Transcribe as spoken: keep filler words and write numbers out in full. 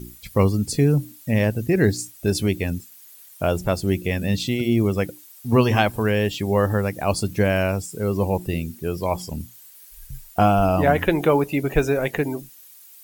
Frozen two at the theaters this weekend, uh, this past weekend, and she was like really hyped for it. She wore her like Elsa dress. It was a whole thing. It was awesome. Um, yeah, I couldn't go with you because I couldn't